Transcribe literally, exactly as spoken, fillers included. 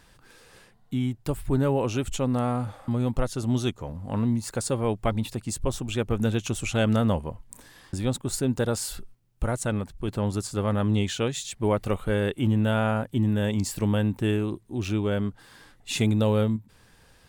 I to wpłynęło ożywczo na moją pracę z muzyką. On mi skasował pamięć w taki sposób, że ja pewne rzeczy usłyszałem na nowo. W związku z tym teraz praca nad płytą Zdecydowana Mniejszość była trochę inna, inne instrumenty użyłem, sięgnąłem